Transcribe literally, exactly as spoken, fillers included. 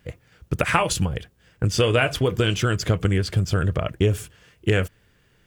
but the house might. And so that's what the insurance company is concerned about. If if